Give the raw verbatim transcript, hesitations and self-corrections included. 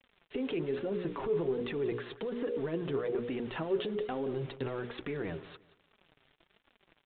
Thinking is thus equivalent to an explicit rendering of the intelligent element in our experience.